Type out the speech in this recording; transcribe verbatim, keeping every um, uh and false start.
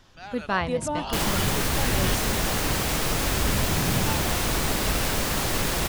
Goodbye, Miss Becky.